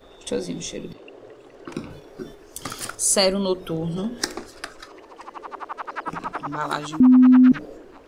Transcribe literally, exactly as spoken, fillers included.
Gostosinho o cheiro dele. Sérum noturno. Embalagem